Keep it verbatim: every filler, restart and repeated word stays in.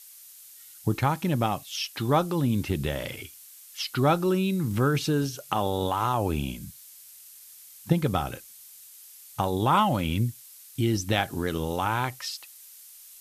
We're talking about struggling today. Struggling versus allowing. Think about it. Allowing is that relaxed